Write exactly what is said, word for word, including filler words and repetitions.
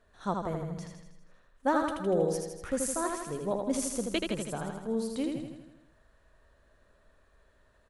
happened. That was precisely what Mister Bickersdyke was doing.